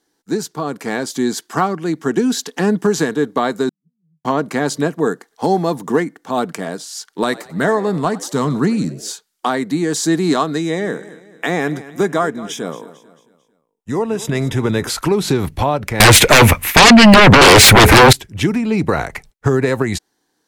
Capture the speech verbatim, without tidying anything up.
This podcast is proudly produced and presented by the Podcast Network, home of great podcasts like Marilyn Lightstone Reads, Idea City on the Air, and The Garden Show. You're listening to an exclusive podcast of Finding Your Voice with host Judy Liebrack. Heard every